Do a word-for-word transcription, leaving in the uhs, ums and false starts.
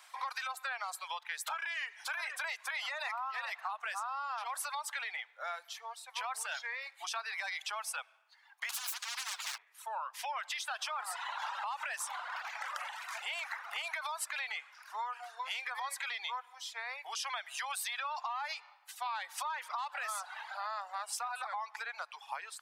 Կորդիլոստեր են ասնում ոդկայից։ Թրի, թրի, թրի, թրի, երեք, երեք, ապրես։ Չորսը ոնց կլինի։ Չորսը ուշեք։ Ուշադիր գագիկ, չորսը։ Բիցենսը կանի ոգի։ Four. Four, ճիշտ է, չորս։ Ապրես։ Հինգ, հինգը ոնց կլինի։ Հինգը ոնց կլինի։ Ուշում եմ, U zero I five. Five, ապրես։ Սա հələ անգլերենն է, դու հայոց